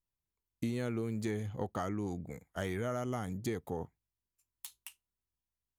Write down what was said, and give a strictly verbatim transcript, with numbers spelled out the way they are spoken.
Iyán ló ń jẹ, ọkà lóògùn, àìrárá là ń jẹ̀kọ.